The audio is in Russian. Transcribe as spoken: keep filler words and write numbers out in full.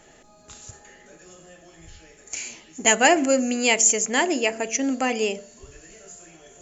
давай вы меня все знали я хочу на бали